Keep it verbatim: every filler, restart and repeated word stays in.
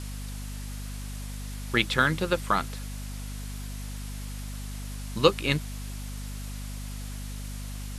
Return to the front. Look in